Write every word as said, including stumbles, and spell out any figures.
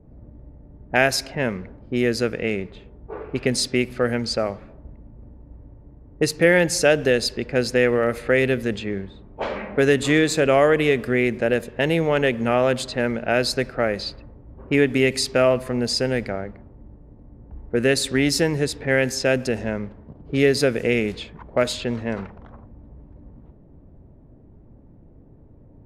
Ask him, he is of age. He can speak for himself." His parents said this because they were afraid of the Jews, for the Jews had already agreed that if anyone acknowledged him as the Christ, he would be expelled from the synagogue. For this reason, his parents said to him, "He is of age, question him."